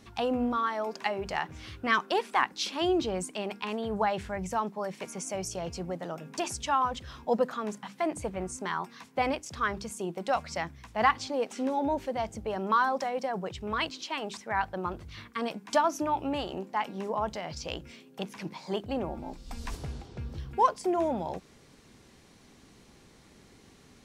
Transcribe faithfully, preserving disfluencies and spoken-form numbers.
a mild odor. Now, if that changes in any way, for example, if it's associated with a lot of discharge or becomes offensive in smell, then it's time to see the doctor. But actually, it's normal for there to be a mild odor which might change throughout the month, and it does not mean that you are dirty. It's completely normal. What's normal?